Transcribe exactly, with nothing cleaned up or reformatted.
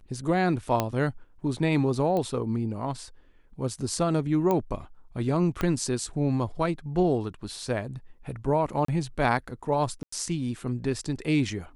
His grandfather, whose name was also Minos, was the son of Europa, a young princess whom a white bull, it was said, had brought on his back across the sea from distant Asia.